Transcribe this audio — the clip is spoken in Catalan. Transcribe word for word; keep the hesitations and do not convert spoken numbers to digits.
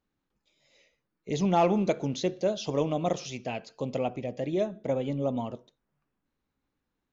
És un àlbum de concepte sobre un home ressuscitat contra la pirateria preveient la mort.